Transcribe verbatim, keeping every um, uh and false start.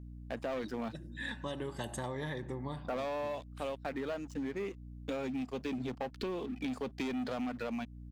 Kacau itu mah. Waduh, kacau ya itu mah. Kalau kalau Kadilan sendiri uh, ngikutin hip hop tuh ngikutin drama-drama